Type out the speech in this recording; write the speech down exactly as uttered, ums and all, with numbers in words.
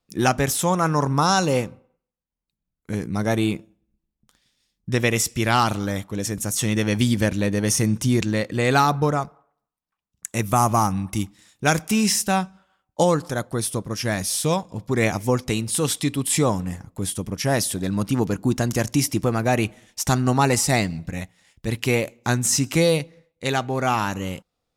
la persona normale eh, magari deve respirarle, quelle sensazioni deve viverle, deve sentirle, le elabora e va avanti. L'artista, oltre a questo processo, oppure a volte in sostituzione a questo processo, ed è il motivo per cui tanti artisti poi magari stanno male sempre, perché anziché elaborare